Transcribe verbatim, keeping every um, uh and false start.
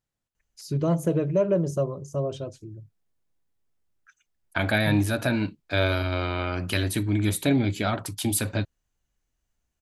Sudan sebeplerle mi sava savaş açıldı? Kanka yani zaten eee, gelecek bunu göstermiyor ki artık kimse